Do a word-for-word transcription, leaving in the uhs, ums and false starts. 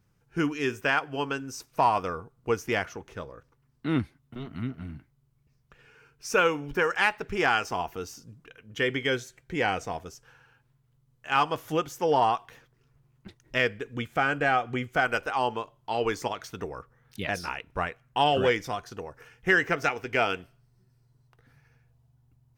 who is that woman's father, was the actual killer. Mm. Mm-mm-mm. So they're at the P I's office. J B goes to P I's office. Alma flips the lock, and we find out we found out that Alma always locks the door yes. at night, right? Always Correct. locks the door. Harry comes out with a gun.